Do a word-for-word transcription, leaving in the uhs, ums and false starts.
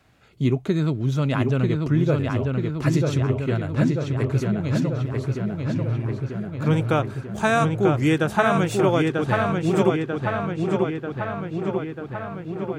이 로켓에서 우주선이 안전하게 분리가 돼서 안전하게 다시 지구로 귀환한 다시 지구로 그 성공했습니다. 그러니까 화약고 위에다 사람을 실어가지고 우주로 우주로 우주로 우주로 우주로